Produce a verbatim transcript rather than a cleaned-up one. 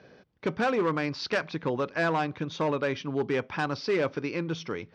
Capelli remains sceptical that airline consolidation will be a panacea for the industry,